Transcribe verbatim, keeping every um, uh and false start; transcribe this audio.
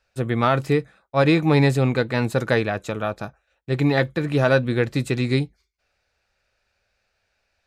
سے بیمار تھے اور ایک مہینے سے ان کا کینسر کا علاج چل رہا تھا، لیکن ایکٹر کی حالت بگڑتی چلی گئی۔